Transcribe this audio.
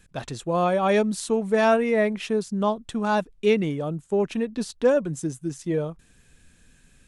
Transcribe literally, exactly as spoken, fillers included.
That is why I am so very anxious not to have any unfortunate disturbances this year.